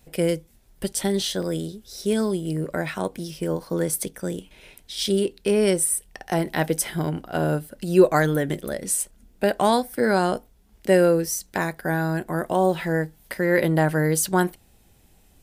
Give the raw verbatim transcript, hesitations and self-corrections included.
could potentially heal you or help you heal holistically. She is an epitome of you are limitless. But all throughout those background or all her career endeavors, one thing